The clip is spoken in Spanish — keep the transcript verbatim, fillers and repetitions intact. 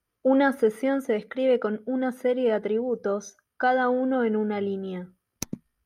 Una sesión se describe con una serie de atributos, cada uno en una línea.